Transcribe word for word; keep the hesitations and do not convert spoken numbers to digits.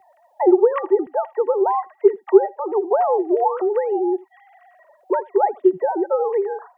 and wills himself to relax his grip on the well-worn reins, much like he'd done earlier.